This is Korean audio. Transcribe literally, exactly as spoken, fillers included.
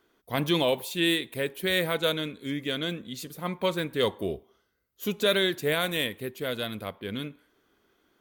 관중 없이 개최하자는 의견은 이십삼 퍼센트였고 숫자를 제한해 개최하자는 답변은